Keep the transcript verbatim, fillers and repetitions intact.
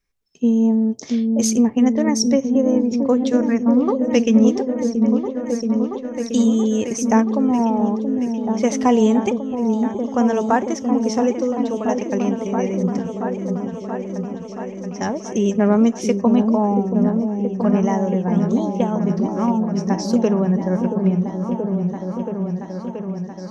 Y mm, es, imagínate una especie de bizcocho redondo, pequeñito, y está como, o sea, es caliente, y cuando lo partes como que sale todo el chocolate caliente de dentro, ¿sabes? Y normalmente se come con, con helado de vainilla o de turrón, está súper bueno, te lo recomiendo.